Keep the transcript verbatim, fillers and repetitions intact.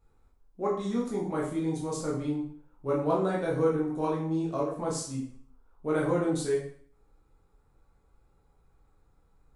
What do you think my feelings must have been when one night I heard him calling me out of my sleep, when I heard him say,